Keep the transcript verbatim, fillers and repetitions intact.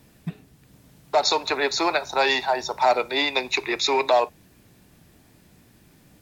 បាទសូមជម្រាបសួរអ្នកស្រីហើយសភារនីនិងជម្រាបសួរដល់